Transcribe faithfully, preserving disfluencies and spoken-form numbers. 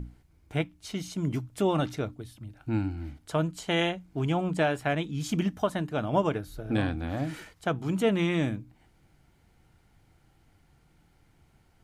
백칠십육조 원어치 갖고 있습니다. 음. 전체 운용 자산의 이십일 퍼센트가 넘어버렸어요. 네네. 자, 문제는